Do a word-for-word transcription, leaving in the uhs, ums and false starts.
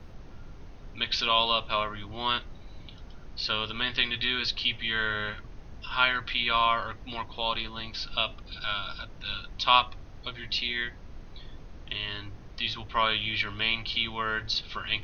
mix it all up however you want. So the main thing to do is keep your higher P R or more quality links up uh, at the top of your tier, and these will probably use your main keywords for anchor